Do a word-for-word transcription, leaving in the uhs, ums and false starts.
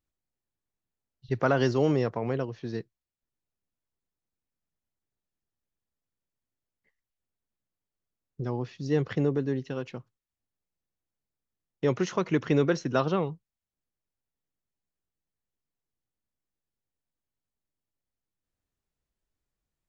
J'ai pas la raison, mais apparemment, il a refusé. Il a refusé un prix Nobel de littérature. Et en plus, je crois que le prix Nobel, c'est de l'argent, hein.